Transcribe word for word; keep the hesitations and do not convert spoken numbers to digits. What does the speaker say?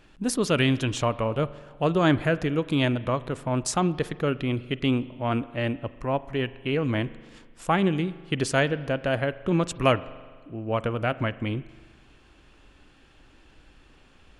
This was arranged in short order. Although I am healthy looking and the doctor found some difficulty in hitting on an appropriate ailment, finally he decided that I had too much blood, whatever that might mean.